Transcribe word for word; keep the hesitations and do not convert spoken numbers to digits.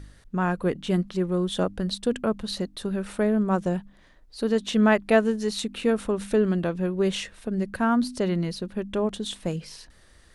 Margaret gently rose up and stood opposite to her frail mother, so that she might gather the secure fulfillment of her wish from the calm steadiness of her daughter's face.